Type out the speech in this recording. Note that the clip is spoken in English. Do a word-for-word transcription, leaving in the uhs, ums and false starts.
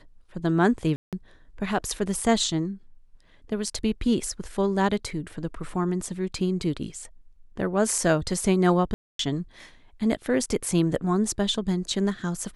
for the month even, perhaps for the session. There was to be peace with full latitude for the performance of routine duties. There was, so to say, no opposition, and at first it seemed that one special bench in the House of